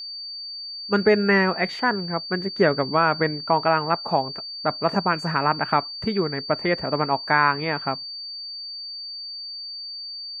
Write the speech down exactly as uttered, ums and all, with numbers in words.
มันเป็นแนวแอคชั่นครับมันจะเกี่ยวกับว่าเป็นกองกำลังรับของแบบรัฐบาลสหรัฐนะครับที่อยู่ในประเทศแถวตะวันออกกลางเนี่ยครับ